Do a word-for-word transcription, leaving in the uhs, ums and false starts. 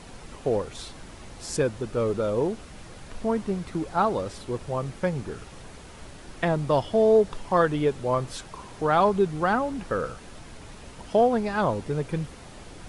"Course," said the Dodo, pointing to Alice with one finger. And the whole party at once crowded round her, calling out in a confused